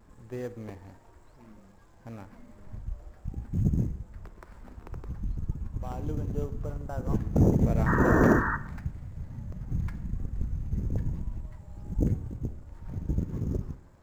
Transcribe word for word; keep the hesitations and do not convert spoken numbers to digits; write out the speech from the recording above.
देव में है, है ना। बालूगंज उपरंडा गाँव परांडा